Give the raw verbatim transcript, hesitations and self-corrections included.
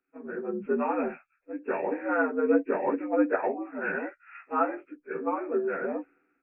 Vậy mình sẽ nói là lấy chổi ha, nên lấy chổi chứ không phải lấy chậu hả? Đấy, kiểu nói mình vậy đó.